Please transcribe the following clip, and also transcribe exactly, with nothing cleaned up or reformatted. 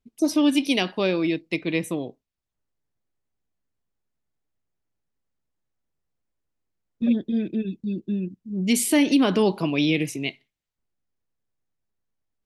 と正直な声を言ってくれそう。うんうんうんうんうん。実際今どうかも言えるしね。